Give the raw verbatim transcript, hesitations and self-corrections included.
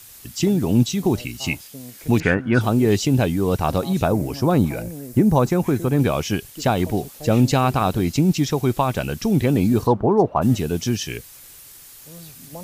金融机构体系。目前，银行业信贷余额达到一百五十万亿元。银保监会昨天表示，下一步将加大对经济社会发展的重点领域和薄弱环节的支持。